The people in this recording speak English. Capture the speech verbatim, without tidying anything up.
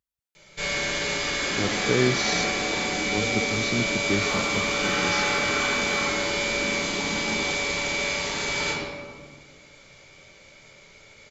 The face was the personification of majesty.